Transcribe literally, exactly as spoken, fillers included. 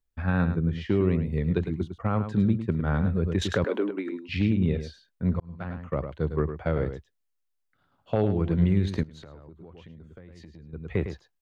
hand and assuring him that he was proud to meet a man who had discovered a real genius and gone bankrupt over a poet. Hallward amused himself with watching the faces in the pit